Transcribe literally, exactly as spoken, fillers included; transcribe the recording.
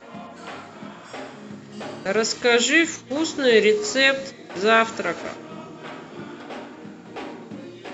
Расскажи вкусный рецепт завтрака.